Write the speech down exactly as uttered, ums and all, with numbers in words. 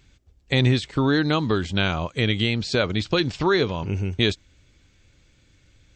And his career numbers now in a Game seven, he's played in three of them. Mm-hmm. He has